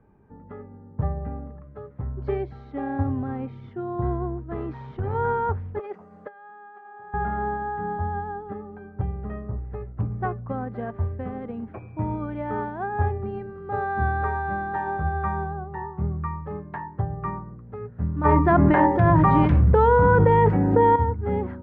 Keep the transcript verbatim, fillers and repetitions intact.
de chama e chuva, enxofre e sal, que sacode a fera em fúria animal. Mas apesar de